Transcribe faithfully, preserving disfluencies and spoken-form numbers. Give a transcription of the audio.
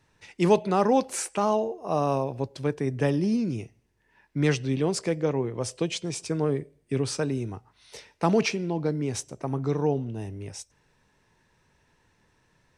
И вот народ стал а, вот в этой долине между Илионской горой, восточной стеной Иерусалима. Там очень много места, там огромное место.